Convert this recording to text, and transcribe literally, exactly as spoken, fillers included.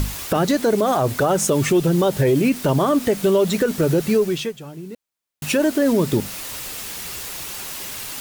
તાજેતરમાં અવકાશ સંશોધનમાં થયેલી તમામ ટેકનોલોજીકલ પ્રગતિઓ વિશે જાણીને આશ્ચર્ય થયું હતું.